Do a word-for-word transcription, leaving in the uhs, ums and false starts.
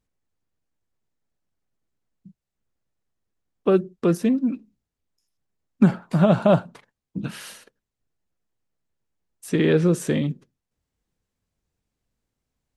Pues, pues sí. Sí, eso sí.